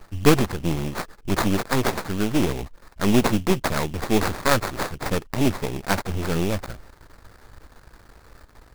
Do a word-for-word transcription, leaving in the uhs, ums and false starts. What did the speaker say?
bodied of news which he was anxious to reveal, and which he did tell before Sir Francis had said anything as to his own letter.